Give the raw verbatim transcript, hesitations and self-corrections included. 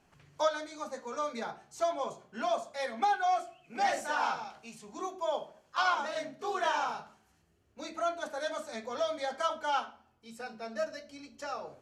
Hola amigos de Colombia, somos los hermanos Mesa y su grupo Aventura. Muy pronto estaremos en Colombia, Cauca y Santander de Quilichao.